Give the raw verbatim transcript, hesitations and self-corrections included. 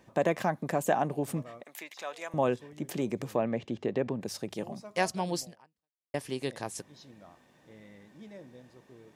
Bei der Krankenkasse anrufen, empfiehlt Claudia Moll, die Pflegebevollmächtigte der Bundesregierung. Erstmal muss der Pflegekasse